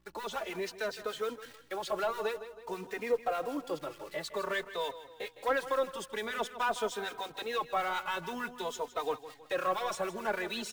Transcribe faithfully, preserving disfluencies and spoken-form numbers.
cosa, en esta situación hemos hablado de contenido para adultos, Nalgón. Es correcto. Eh, ¿Cuáles fueron tus primeros pasos en el contenido para adultos, Octagón? ¿Te robabas alguna revista